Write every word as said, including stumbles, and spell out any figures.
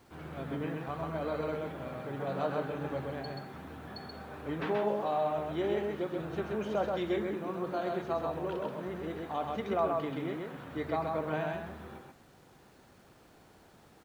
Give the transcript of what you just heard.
विभिन्न थानों में अलग अलग करीब आधा दर्जन बने हैं। इनको ये जब इनसे पूछताछ की गई, इन्होंने बताया कि साहब हम लोग अपनी एक आर्थिक लाभ के लिए ये काम कर रहे हैं।